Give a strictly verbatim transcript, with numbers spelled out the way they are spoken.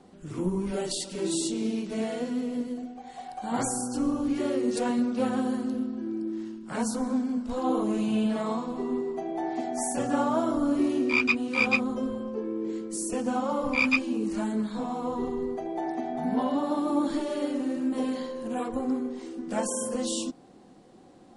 رویش کشیده از توی جنگل، از اون پایینا صدایی میاد، صدایی تنها. ماه مهربون دستش